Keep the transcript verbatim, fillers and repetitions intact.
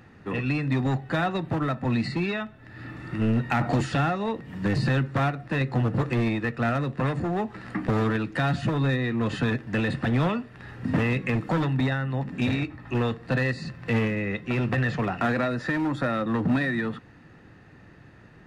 El indio buscado por la policía, acusado de ser parte como eh, declarado prófugo por el caso de los eh, del español, de el colombiano y los tres eh, y el venezolano. Agradecemos a los medios